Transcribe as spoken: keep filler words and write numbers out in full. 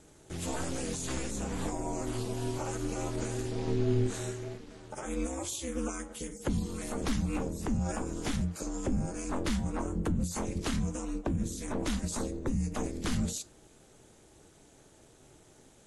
I know she like it falling on the fire, colliding on her pussy, till I'm pissing, I she did it,